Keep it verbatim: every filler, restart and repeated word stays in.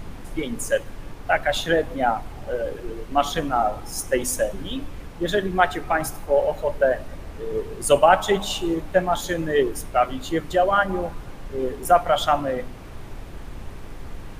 pięćset. Taka średnia maszyna z tej serii. Jeżeli macie Państwo ochotę zobaczyć te maszyny, sprawdzić je w działaniu, zapraszamy